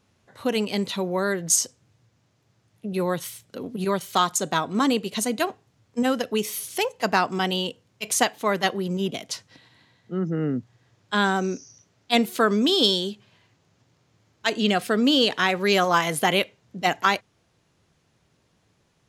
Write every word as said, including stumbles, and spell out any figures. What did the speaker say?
putting into words your th- your thoughts about money, because I don't know that we think about money except for that we need it. Mm-hmm. Um, and for me, I, you know, for me, I realized that it that I